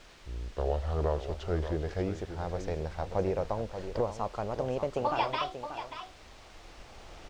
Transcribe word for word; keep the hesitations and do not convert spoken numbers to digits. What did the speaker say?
แต่ว่าทางเราชดเชยคืนได้แค่ ยี่สิบห้าเปอร์เซ็นต์ นะครับพอดีเราต้องตรวจสอบก่อนว่าตรงนี้เป็นจริงหรือเปล่า